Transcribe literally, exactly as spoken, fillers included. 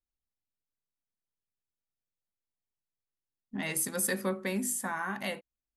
É, se você for pensar, é.